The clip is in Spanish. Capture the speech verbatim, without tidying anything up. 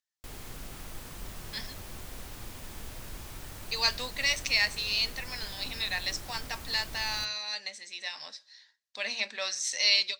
Ujú. Igual tú crees que así en términos muy generales, ¿cuánta plata necesitamos? Por ejemplo, s- eh, yo